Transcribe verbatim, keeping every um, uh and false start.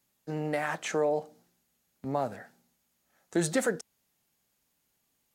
natural mother. There's different